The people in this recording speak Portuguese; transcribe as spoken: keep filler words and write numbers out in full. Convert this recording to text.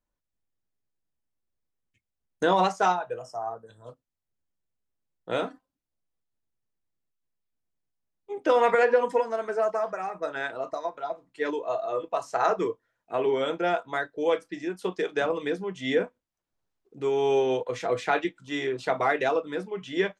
Não, ela sabe, ela sabe. Aham. Hã? Então, na verdade, ela não falou nada, mas ela tava brava, né? Ela tava brava, porque a Lu- a- a- ano passado a Luandra marcou a despedida de solteiro dela no mesmo dia do o chá, o chá de, de chabar dela no mesmo dia